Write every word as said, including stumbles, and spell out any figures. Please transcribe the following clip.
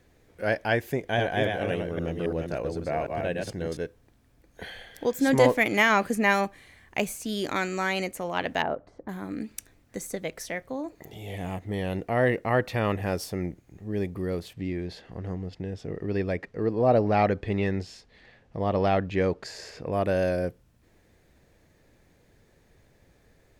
I, I think I, I, I, I don't even remember what that was about, but I just know that. Well, it's no small... different now because now I see online it's a lot about um, the civic circle. Yeah, man, our our town has some really gross views on homelessness. Really, like a lot of loud opinions, a lot of loud jokes, a lot of